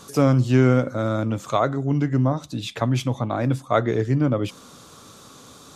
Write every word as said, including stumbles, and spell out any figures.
Dann hier äh, eine Fragerunde gemacht. Ich kann mich noch an eine Frage erinnern, aber ich